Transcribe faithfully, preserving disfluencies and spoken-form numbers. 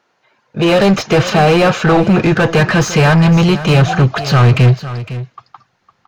Während der Feier flogen über der Kaserne Militärflugzeuge.